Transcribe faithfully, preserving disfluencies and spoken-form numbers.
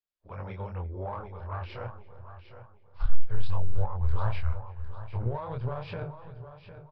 When are we going to war with Russia? There's no war with Russia. The war with Russia